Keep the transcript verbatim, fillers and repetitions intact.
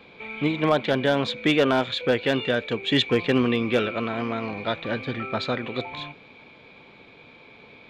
Ini tempat kandang sepi karena sebagian diadopsi, sebagian meninggal karena memang keadaan dari pasar itu kecil.